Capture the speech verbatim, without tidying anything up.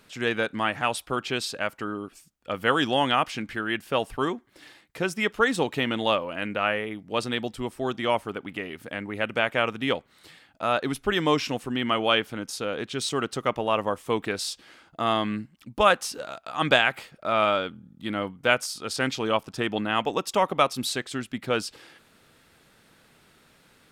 Today that my house purchase after a very long option period fell through because the appraisal came in low and I wasn't able to afford the offer that we gave and we had to back out of the deal. Uh, it was pretty emotional for me and my wife, and it's uh, it just sort of took up a lot of our focus. Um, but uh, I'm back. Uh, you know, that's essentially off the table now. But let's talk about some Sixers because